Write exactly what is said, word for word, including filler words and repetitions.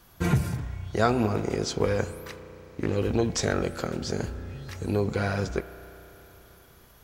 Young Money is where, you know, the new talent comes in, the new guys that